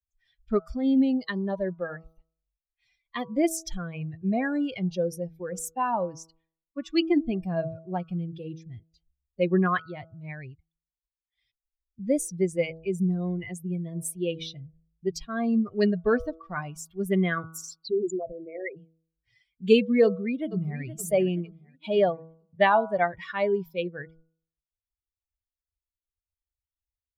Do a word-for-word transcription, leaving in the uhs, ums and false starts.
proclaiming another birth. At this time, Mary and Joseph were espoused, which we can think of like an engagement. They were not yet married. This visit is known as the Annunciation, the time when the birth of Christ was announced to his mother Mary. Gabriel greeted Mary, saying, "Hail, thou that art highly favored."